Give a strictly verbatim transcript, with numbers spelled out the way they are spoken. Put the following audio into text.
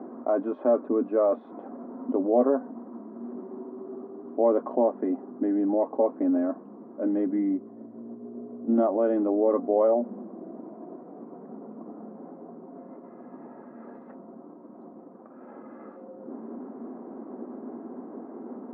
I just have to adjust the water or the coffee, maybe more coffee in there, and maybe not letting the water boil.